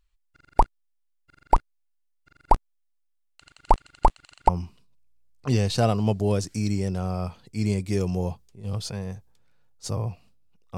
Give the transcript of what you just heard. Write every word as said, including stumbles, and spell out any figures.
Um, yeah, shout out to my boys Edie and uh Edie and Gilmore. You know what I'm saying? So.